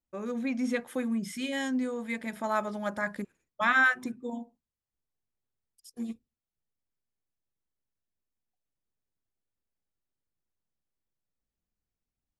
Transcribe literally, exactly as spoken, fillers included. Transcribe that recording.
Eu ouvi dizer que foi um incêndio, ouvi quem falava de um ataque informático. Sim.